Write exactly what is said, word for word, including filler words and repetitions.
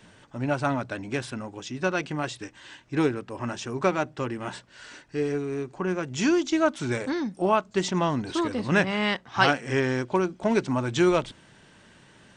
皆さん方にゲストにお越しいただきましていろいろとお話を伺っております、えー、これがじゅういちがつで終わってしまうんですけどもね、うん、そうですね、はいはい、えー、これ今月まだじゅうがつ